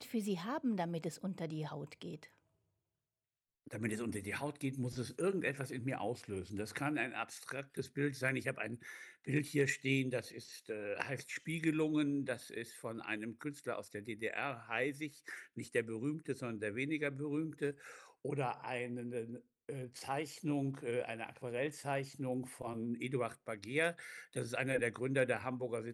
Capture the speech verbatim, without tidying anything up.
für Sie haben, damit es unter die Haut geht? Damit es unter die Haut geht, muss es irgendetwas in mir auslösen. Das kann ein abstraktes Bild sein. Ich habe ein Bild hier stehen, das ist, äh, heißt Spiegelungen. Das ist von einem Künstler aus der D D R, Heisig, nicht der berühmte, sondern der weniger berühmte. Oder eine äh, Zeichnung, äh, eine Aquarellzeichnung von Eduard Baguer. Das ist einer der Gründer der Hamburger